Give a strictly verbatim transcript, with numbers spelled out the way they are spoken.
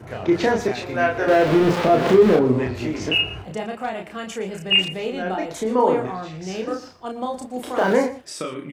Geçen seçimlerde verdiğimiz partiye mi oy vereceksin? A democratic country has been invaded by a nuclear-armed neighbor on multiple fronts.